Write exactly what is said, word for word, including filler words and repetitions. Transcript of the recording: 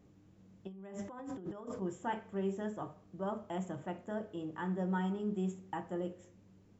in response to those who cite races of birth as a factor in undermining these athletes